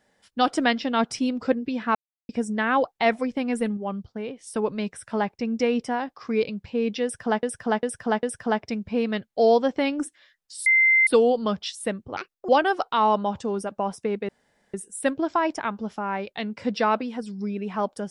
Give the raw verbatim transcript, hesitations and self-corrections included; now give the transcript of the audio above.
Not to mention our team couldn't be happy because now everything is in one place. So it makes collecting data, creating pages, collectors, collectors, collectors, collecting payment, all the things so much simpler. One of our mottos at Boss Babe is simplify to amplify, and Kajabi has really helped us